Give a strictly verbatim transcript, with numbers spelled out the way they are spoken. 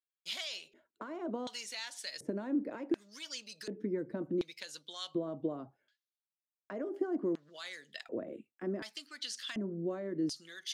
hey, I have all these assets and I'm I could really be good for your company because of blah, blah, blah. I don't feel like we're wired that way. I mean, I think we're just kind of wired as nurturers.